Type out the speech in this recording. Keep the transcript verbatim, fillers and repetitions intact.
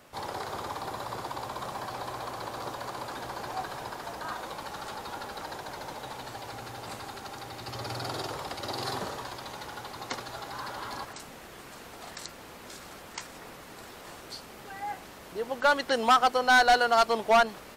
Di mo gamitin ma kato na lalo na katon kwan.